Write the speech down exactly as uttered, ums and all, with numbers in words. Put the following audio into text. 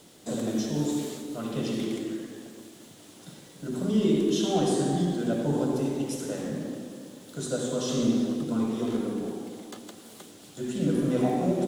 C'est la même chose dans lesquels j'ai vécu. Le premier champ est celui de la pauvreté extrême, que cela soit chez nous ou dans les pays en développement. Depuis une première rencontre,